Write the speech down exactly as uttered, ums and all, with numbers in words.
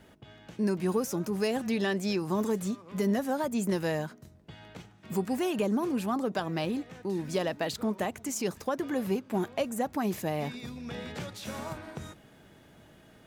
Nos bureaux sont ouverts du lundi au vendredi de neuf heures à dix-neuf heures. Vous pouvez également nous joindre par mail ou via la page contact sur w w w point exa point f r.